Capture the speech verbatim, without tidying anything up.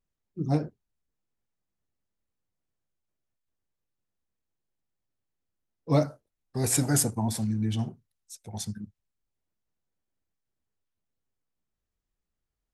Ouais. Ouais, ouais, c'est vrai, ça peut rassembler les gens. Ça peut rassembler.